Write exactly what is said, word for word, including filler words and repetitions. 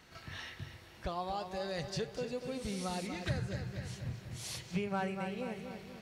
कावा तेरे जो तो जो कोई बीमारी है कैसे? बीमारी नहीं है,